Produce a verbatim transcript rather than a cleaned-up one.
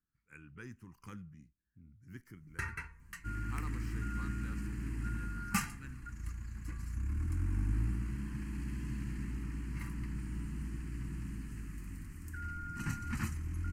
البيت القلبي بذكر الله هرب الشيطان لا يستطيع أن يتحمل